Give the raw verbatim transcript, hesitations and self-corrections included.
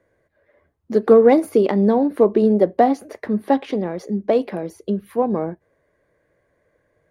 The Gorenci are known for being the best confectioners and bakers in Furmer.